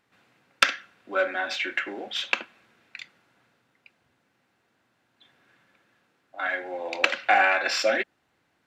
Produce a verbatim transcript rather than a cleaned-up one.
Webmaster Tools. I will add a site.